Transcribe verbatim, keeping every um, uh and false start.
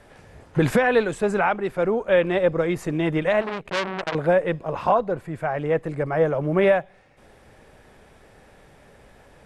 بالفعل الأستاذ العمري فاروق نائب رئيس النادي الأهلي كان الغائب الحاضر في فعاليات الجمعية العمومية